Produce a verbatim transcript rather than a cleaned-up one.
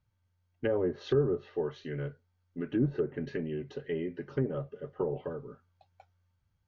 Now a service force unit, "Medusa" continued to aid the cleanup at Pearl Harbor.